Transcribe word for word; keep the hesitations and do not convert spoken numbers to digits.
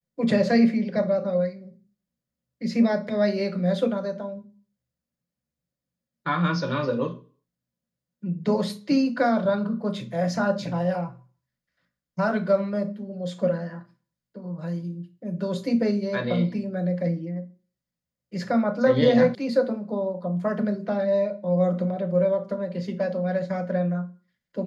कुछ ऐसा ही फील कर रहा था भाई। इसी बात पे भाई एक मैं सुना देता हूँ। हाँ हाँ, सुनाओ जरूर। दोस्ती का रंग कुछ ऐसा छाया, हर गम में तू मुस्कुराया। तो भाई दोस्ती पे ये एक अरे पंक्ति मैंने कही है। इसका मतलब सही है ये है यार। कि से तुमको कंफर्ट मिलता है और तुम्हारे बुरे वक्त में किसी का तुम्हारे साथ रहना। तो